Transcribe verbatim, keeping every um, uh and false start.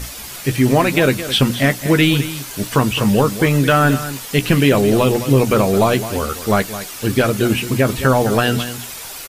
If you want to get a, some equity from some work being done, it can be a little, little bit of light work. Like we've got to do, we got to tear all the lens